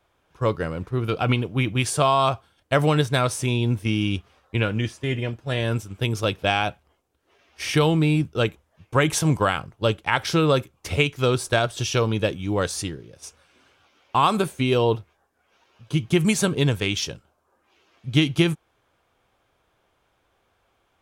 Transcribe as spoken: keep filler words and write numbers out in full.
program, improve the. I mean, we we saw everyone has now seen the you know new stadium plans and things like that. Show me like break some ground, like actually like take those steps to show me that you are serious on the field. G- give me some innovation. G- give.